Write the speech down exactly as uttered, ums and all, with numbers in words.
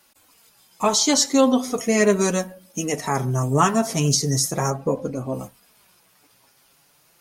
As hja skuldich ferklearre wurde, hinget harren in lange finzenisstraf boppe de holle.